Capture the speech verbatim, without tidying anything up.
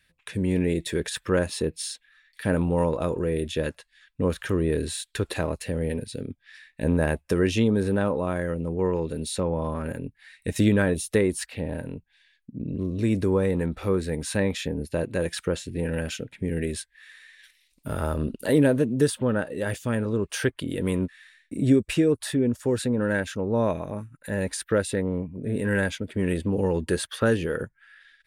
community to express its kind of moral outrage at North Korea's totalitarianism, and that the regime is an outlier in the world and so on. And if the United States can lead the way in imposing sanctions, that, that expresses the international community's, um, you know, th- this one I, I find a little tricky. I mean, you appeal to enforcing international law and expressing the international community's moral displeasure,